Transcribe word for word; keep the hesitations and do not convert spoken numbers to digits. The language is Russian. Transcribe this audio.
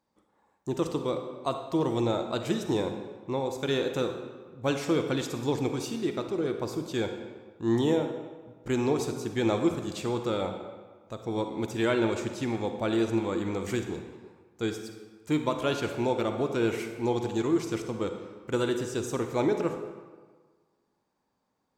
не то чтобы оторвано от жизни, но скорее это большое количество вложенных усилий, которые, по сути, не приносят тебе на выходе чего-то такого материального, ощутимого, полезного именно в жизни. То есть ты потрачишь, много работаешь, много тренируешься, чтобы преодолеть эти сорок километров,